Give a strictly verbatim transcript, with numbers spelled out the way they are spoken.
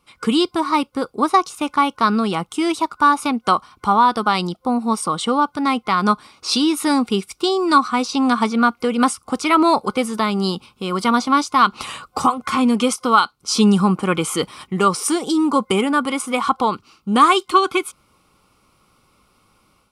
クリープハイプ尾崎世界観の野球 ひゃくパーセント パワードバイ日本放送ショーアップナイターのシーズンじゅうごの配信が始まっております。こちらもお手伝いに、えー、お邪魔しました。今回のゲストは新日本プロレスロスインゴベルナブレスでハポン内藤哲也